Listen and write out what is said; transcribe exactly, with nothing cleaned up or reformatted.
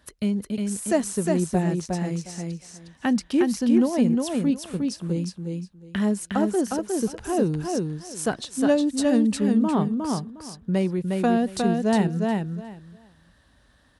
in excessively bad taste, and gives annoyance frequently, as others suppose such low-toned remarks may refer to them.